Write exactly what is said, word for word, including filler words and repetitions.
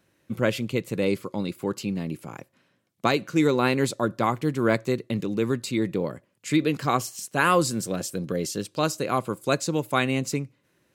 impression kit today for only fourteen ninety-five. Bite Clear aligners are doctor-directed and delivered to your door. Treatment costs thousands less than braces, plus they offer flexible financing.